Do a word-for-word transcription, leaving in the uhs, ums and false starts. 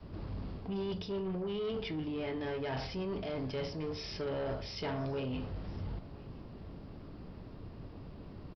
Wee Kim Wee, Juliana Yasin, and Jasmine Se Xiang Wei.